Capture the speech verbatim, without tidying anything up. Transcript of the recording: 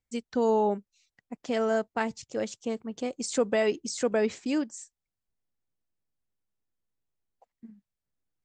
visitou aquela parte que eu acho que é, como é que é? Strawberry, Strawberry Fields.